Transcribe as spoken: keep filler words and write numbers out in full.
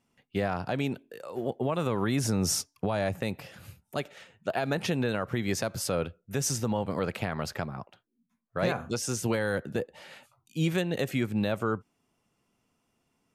Yeah, I mean, w- one of the reasons why I think, like I mentioned in our previous episode, this is the moment where the cameras come out, right? Yeah. This is where, the, even if you've never